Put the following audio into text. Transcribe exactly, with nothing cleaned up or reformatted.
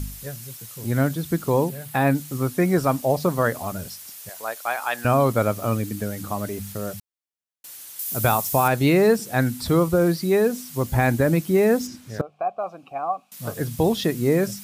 Yeah, just be cool. You know, just be cool. Yeah. And the thing is, I'm also very honest. Yeah. Like, I, I know that I've only been doing comedy for about five years, and two of those years were pandemic years. Yeah. So that doesn't count. No. It's bullshit years.